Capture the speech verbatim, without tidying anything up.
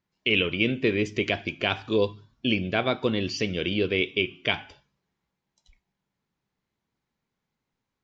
El oriente de este cacicazgo lindaba con el señorío de Eccat.